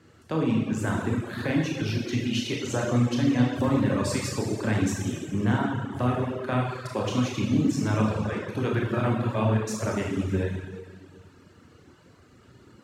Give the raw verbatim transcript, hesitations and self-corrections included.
Stoi za tym chęć rzeczywiście zakończenia wojny rosyjsko-ukraińskiej na warunkach społeczności międzynarodowej, które by gwarantowały sprawiedliwy